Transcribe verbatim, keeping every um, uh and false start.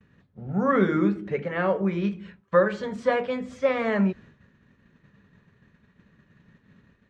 Ruth picking out wheat. First and Second Samuel.